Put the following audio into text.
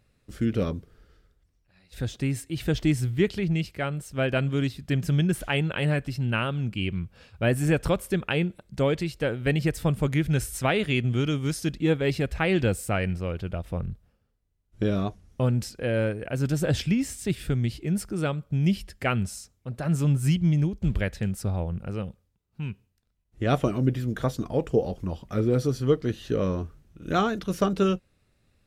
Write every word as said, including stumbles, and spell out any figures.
gefühlt haben. Ich verstehe es ich versteh's wirklich nicht ganz, weil dann würde ich dem zumindest einen einheitlichen Namen geben. Weil es ist ja trotzdem eindeutig, da, wenn ich jetzt von Forgiveness zwei reden würde, wüsstet ihr, welcher Teil das sein sollte davon. Ja. Und äh, also das erschließt sich für mich insgesamt nicht ganz. Und dann so ein sieben-Minuten-Brett hinzuhauen. Also, hm. Ja, vor allem auch mit diesem krassen Outro auch noch. Also es ist wirklich, äh, ja, interessante